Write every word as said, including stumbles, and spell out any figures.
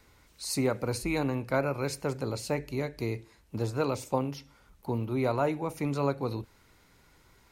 S'hi aprecien encara restes de la séquia que, des de les fonts, conduïa l'aigua fins a l'aqüeducte.